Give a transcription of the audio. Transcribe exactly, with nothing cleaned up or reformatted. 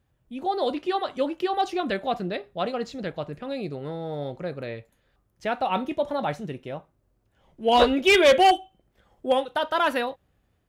이거는 어디 끼워 마, 여기 끼워 맞추기 하면 될 것 같은데? 와리가리 치면 될 것 같은데. 평행이동. 어, 그래, 그래. 제가 또 암기법 하나 말씀드릴게요. 원기 왜복! 원, 따, 따라하세요.